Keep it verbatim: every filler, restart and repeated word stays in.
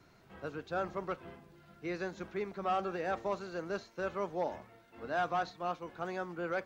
has returned from Britain. He is in supreme command of the air forces in this theatre of war, with Air Vice Marshal Cunningham directing